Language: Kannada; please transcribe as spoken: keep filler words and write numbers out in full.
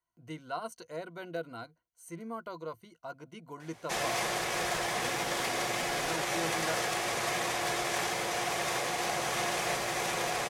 ದಿ ಲಾಸ್ಟ್ ಏರ್ಬೆಂಡರ್ನಾಗ್ ಸಿನಿಮಾಟೋಗ್ರಫಿ ಅಗ್ದಿ ಗೊಳ್ಳಿತ್ತಪಾ.